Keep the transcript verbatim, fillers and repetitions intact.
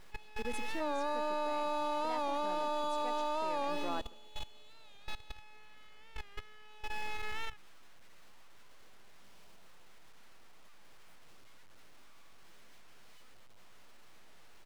It was a curious crooked way, but at that moment it stretched clear and broad.